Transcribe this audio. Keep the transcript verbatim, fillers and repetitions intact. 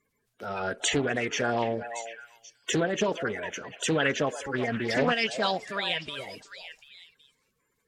uh, two N H L, two N H L, three N H L, two N H L, three N B A. Two N H L, three N B A.